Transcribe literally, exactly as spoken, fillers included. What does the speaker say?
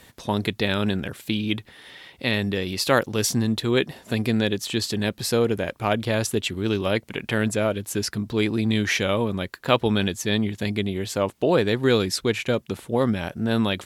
plunk it down in their feed, and uh, you start listening to it, thinking that it's just an episode of that podcast that you really like, but it turns out it's this completely new show, and like a couple minutes in, you're thinking to yourself, boy, they've really switched up the format, and then like